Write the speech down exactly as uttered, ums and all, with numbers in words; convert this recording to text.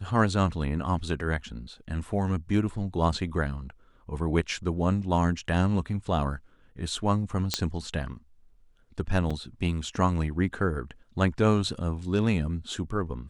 horizontally in opposite directions and form a beautiful glossy ground over which the one large down-looking flower is swung from a simple stem, the petals being strongly recurved like those of Lilium superbum.